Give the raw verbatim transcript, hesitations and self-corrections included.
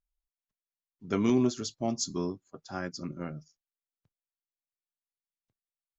The moon is responsible for tides on Earth.